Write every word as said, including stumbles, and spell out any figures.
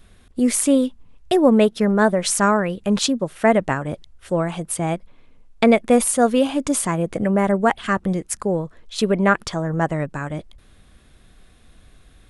You see, it will make your mother sorry and she will fret about it, Flora had said. And at this, Sylvia had decided that no matter what happened at school, she would not tell her mother about it.